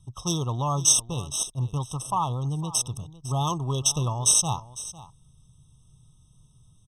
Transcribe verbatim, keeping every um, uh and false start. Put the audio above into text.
who cleared a large space and built a fire in the midst of it, round which they all sat.